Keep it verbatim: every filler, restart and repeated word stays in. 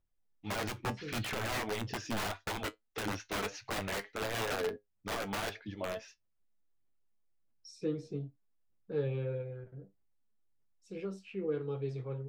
Mas o Pulp Fiction realmente, assim, a forma que as histórias se conectam é, não, é mágico demais. Sim, sim. É... Você já assistiu Era Uma Vez em Hollywood?